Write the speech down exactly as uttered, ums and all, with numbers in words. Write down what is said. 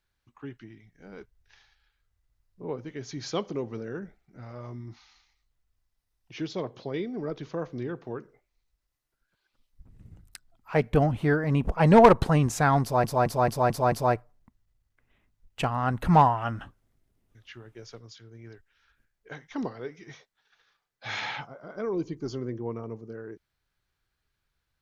creepy. Uh, oh, I think I see something over there. Um, you sure it's not a plane? We're not too far from the airport. I don't hear any. I know what a plane sounds like. Like, like, like, like, like. John, come on. Not sure. I guess I don't see anything either. Uh, come on. I, I don't really think there's anything going on over there.